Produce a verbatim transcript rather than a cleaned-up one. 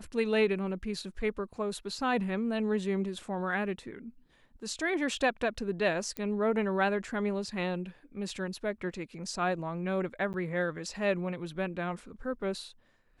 softly laid it on a piece of paper close beside him, then resumed his former attitude. The stranger stepped up to the desk and wrote in a rather tremulous hand, Mister Inspector taking sidelong note of every hair of his head when it was bent down for the purpose,